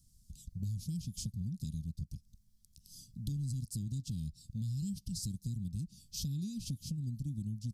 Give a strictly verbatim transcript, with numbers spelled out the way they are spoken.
भाषा शिक्षक म्हणून कार्यरत होते. दोन हजार चौदाच्या महाराष्ट्र सरकारमध्ये शालेय शिक्षण मंत्री विनोदजी